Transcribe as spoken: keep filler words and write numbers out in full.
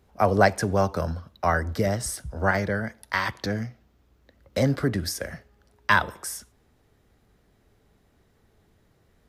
I would like to welcome our guest, writer, actor, and producer, Alex.